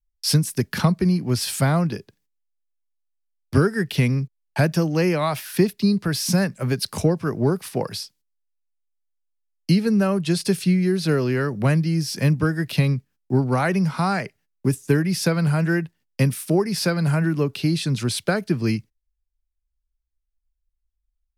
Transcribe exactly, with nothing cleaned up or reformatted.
since the company was founded. Burger King had to lay off fifteen percent of its corporate workforce. Even though just a few years earlier, Wendy's and Burger King were riding high with thirty-seven hundred and forty-seven hundred locations respectively,